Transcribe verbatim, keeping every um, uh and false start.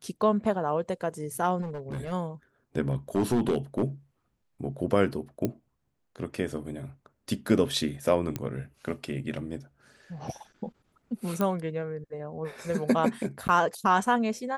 기권패가 나올 때까지 싸우는 네. 거군요. 근데 막 고소도 없고 뭐 고발도 없고 그렇게 해서 그냥 뒤끝 없이 싸우는 거를 그렇게 얘기를 합니다. 무서운 개념인데요. 오늘 뭔가 가, 가상의 시나리오